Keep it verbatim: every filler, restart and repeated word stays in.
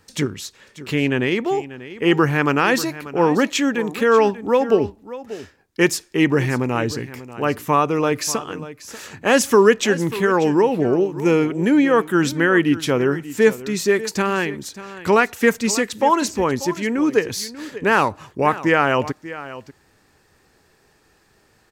Cain and Abel, Abraham and Isaac, or Richard and Carol Roble. It's Abraham and Isaac, like father, like son. As for Richard and Carol Roble, the New Yorkers married each other fifty-six times. Collect fifty-six bonus points if you knew this. Now, walk the aisle to...